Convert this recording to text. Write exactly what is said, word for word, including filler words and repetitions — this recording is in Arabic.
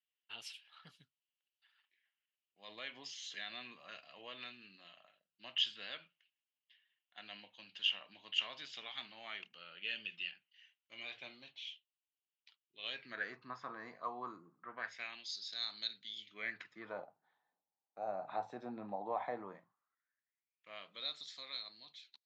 حصل. والله بص، يعني انا اولا ماتش الذهاب انا ما كنتش ما كنتش عاطي الصراحه ان هو هيبقى جامد يعني، فما اهتمتش لغايه ما لقيت مثلا ايه اول ربع ساعه نص ساعه عمال بيجي جوان كتيره، فحسيت ان الموضوع حلو يعني، فبدات اتفرج على الماتش.